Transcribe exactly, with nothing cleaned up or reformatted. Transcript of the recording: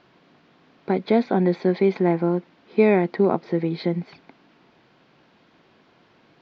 But just on the surface level, here are two observations.